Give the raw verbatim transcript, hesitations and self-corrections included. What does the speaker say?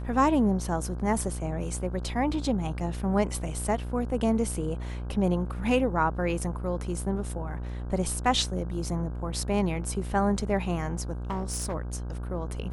Providing themselves with necessaries, they returned to Jamaica, from whence they set forth again to sea, committing greater robberies and cruelties than before, but especially abusing the poor Spaniards who fell into their hands with all sorts of cruelty.